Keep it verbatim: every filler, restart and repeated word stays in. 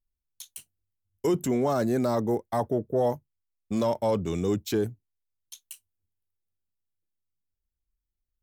Otu nwaanyị na-agụ akwụkwọ nọ ọdụ n'oche.